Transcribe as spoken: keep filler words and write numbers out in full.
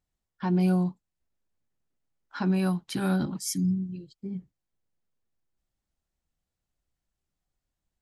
还没有，还没有，就是我喜欢游戏。